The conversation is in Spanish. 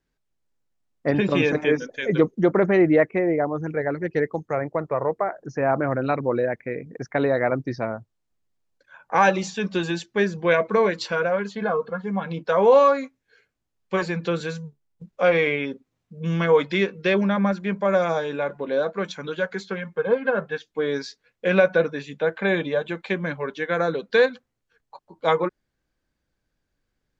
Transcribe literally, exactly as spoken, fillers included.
Sí, entiendo, Entonces, entiendo. yo, yo preferiría que, digamos, el regalo que quiere comprar en cuanto a ropa sea mejor en la arboleda, que es calidad garantizada. Ah, listo, entonces pues voy a aprovechar a ver si la otra semanita voy, pues entonces eh, me voy de, de una más bien para el Arboleda, aprovechando ya que estoy en Pereira, después en la tardecita creería yo que mejor llegar al hotel, hago